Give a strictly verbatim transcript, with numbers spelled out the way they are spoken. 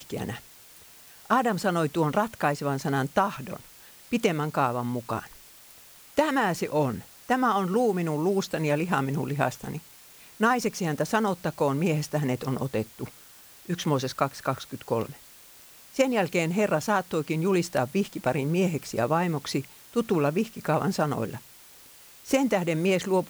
tyhjänä. Adam sanoi tuon ratkaisevan sanan tahdon pitemmän kaavan mukaan. Tämä se on. Tämä on luu minun luustani ja liha minun lihastani. Naiseksi häntä sanottakoon, miehestä hänet on otettu. yksi Mooses kaksi kaksikymmentäkolme. Sen jälkeen Herra saattoikin julistaa vihkiparin mieheksi ja vaimoksi tutulla vihkikaavan sanoilla. Sen tähden mies luopui